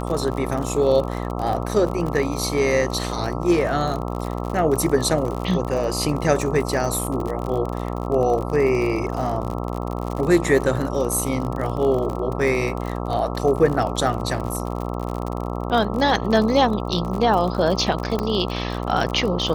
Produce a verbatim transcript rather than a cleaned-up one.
或者比方说啊、呃、特定的一些茶叶啊，那我基本上我我的心跳就会加速，然后我会啊、呃、我会觉得很恶心，然后我会啊、呃、头昏脑胀这样子。哦，那能量饮料和巧克力，呃，据我所